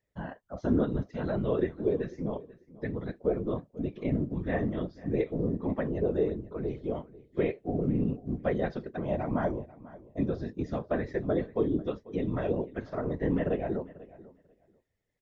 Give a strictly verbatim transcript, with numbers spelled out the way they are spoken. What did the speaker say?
O sea, no, no estoy hablando de juguetes, sino tengo recuerdo de que en un cumpleaños de un compañero del colegio fue un, un payaso que también era mago. Entonces hizo aparecer varios pollitos y el mago personalmente me regaló.